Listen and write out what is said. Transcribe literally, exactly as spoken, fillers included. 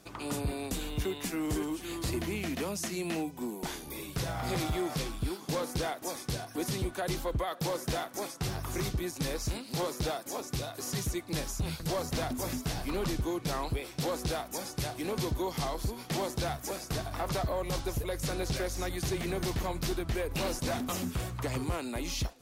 Mm, true, true. Shebi you don't see Mugu. Hey you, hey you. What's that? What's that? Waiting you carry for back. What's that? What's that? Free business. Mm? What's that? What's that? See sickness. Mm. What's that? What's that? You know they go down. What's that? What's that? You know go go house. What's that? What's that? After all of the flex and the stress, now you say you never come to the bed. What's that? Uh, guy man, now you sharp.